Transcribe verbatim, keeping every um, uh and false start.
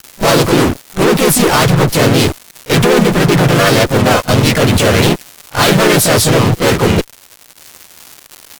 పాలకులు పులకేశి ఆధిపత్యాన్ని ఎటువంటి ప్రతిఘటన లేకుండా అంగీకరించారని ఐహోళ శాసనం పేర్కొంది.